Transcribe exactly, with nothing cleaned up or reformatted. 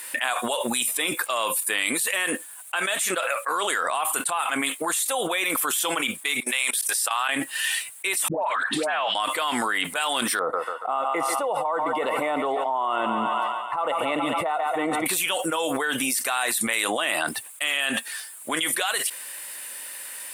at what we think of things. And I mentioned earlier off the top, I mean, we're still waiting for so many big names to sign. It's hard. Yeah. Montgomery, Bellinger. Uh, it's still hard to get a handle on how to handicap things because you don't know where these guys may land. And when you've got it